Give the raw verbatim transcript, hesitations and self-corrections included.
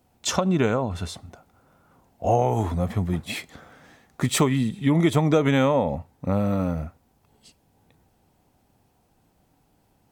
천이래요. 하셨습니다. 어우, 남편분이. 그쵸. 이, 이런 게 정답이네요. 예.